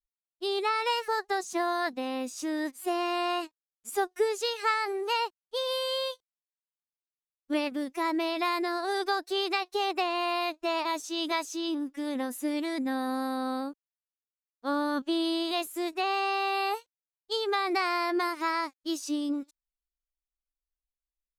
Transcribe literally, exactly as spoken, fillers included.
いられフォトショーで修正。即時判でいい。ウェブカメラの動きだけで手足がシンクロするの。オービーエス で今生配信。